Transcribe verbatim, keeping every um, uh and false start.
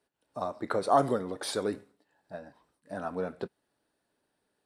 uh, because I'm going to look silly, and, and I'm going to